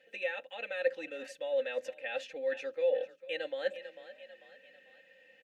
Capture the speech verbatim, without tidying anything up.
The app automatically moves small amounts of cash towards your goal. In a month,